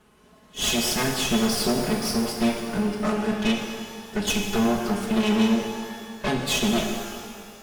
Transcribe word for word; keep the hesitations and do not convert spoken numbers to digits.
She said she was so exhausted and unhappy that she thought of leaving, and she did.